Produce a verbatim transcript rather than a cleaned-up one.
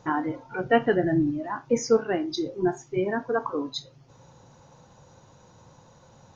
protetta da lamiera e sorregge una sfera con la croce.